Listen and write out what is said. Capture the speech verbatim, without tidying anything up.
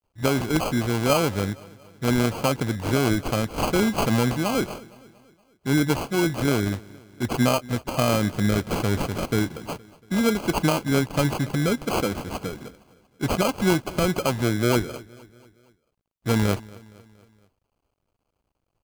Those issues are relevant when you're in front of a jury trying to save someone's life. When you're before a jury, it's not the time to make social statements. Even if it's not your intention to make a social statement. It's not the intent of the lawyer. Then you're